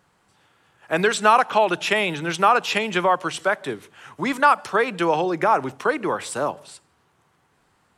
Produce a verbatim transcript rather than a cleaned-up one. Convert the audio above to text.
And there's not a call to change, and there's not a change of our perspective. We've not prayed to a holy God. We've prayed to ourselves.